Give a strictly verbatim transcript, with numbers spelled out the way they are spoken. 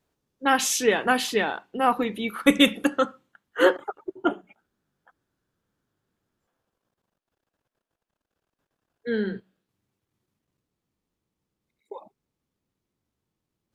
那是呀，那是呀，那会逼亏的。嗯，